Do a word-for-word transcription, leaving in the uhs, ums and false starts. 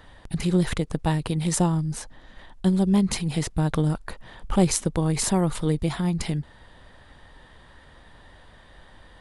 and he lifted the bag in his arms, and lamenting his bad luck, placed the boy sorrowfully behind him.